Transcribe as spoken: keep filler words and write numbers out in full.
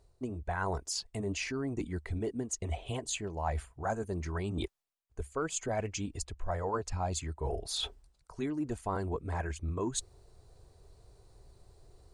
balance and ensuring that your commitments enhance your life rather than drain you. The first strategy is to prioritize your goals. Clearly define what matters most